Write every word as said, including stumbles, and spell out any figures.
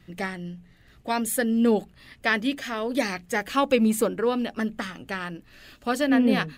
กันความสนุกการที่เขาอยากจะเข้าไปมีส่วนร่วมเนี่ยมันต่างกันเพราะฉะนั้นเนี่ย